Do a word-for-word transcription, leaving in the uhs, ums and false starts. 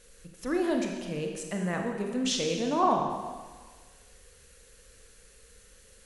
three hundred cakes, and that will give them shade and all.